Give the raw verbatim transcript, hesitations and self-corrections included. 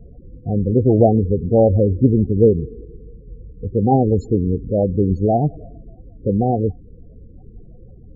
and the little ones that God has given to them. It's a marvellous thing that God brings life. It's a marvellous